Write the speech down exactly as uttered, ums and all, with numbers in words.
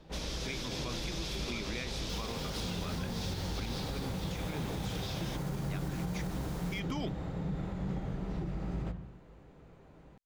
Крикнув Панфилов, появляясь в воротах склада. Принц Иванович оглянулся. «У меня ключ». «Иду!»